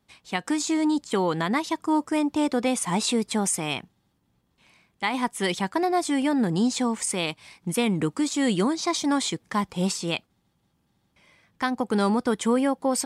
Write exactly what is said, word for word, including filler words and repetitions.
ひゃくじゅうにちょうななひゃくおくえん程度で最終調整。ダイハツひゃくななじゅうよんの認証不正、全ろくじゅうよんしゃしゅの出荷停止へ。韓国の元徴用工組